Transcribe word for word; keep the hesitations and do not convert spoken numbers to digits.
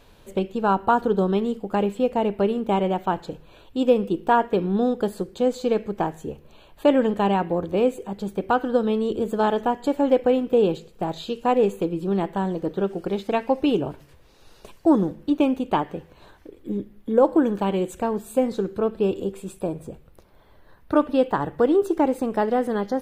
perspectiva a patru domenii cu care fiecare părinte are de-a face: identitate, muncă, succes și reputație. Felul în care abordezi aceste patru domenii îți va arăta ce fel de părinte ești, dar și care este viziunea ta în legătură cu creșterea copiilor. unu. Identitate. Locul în care îți cauți sensul propriei existențe. Proprietar. Părinții care se încadrează în această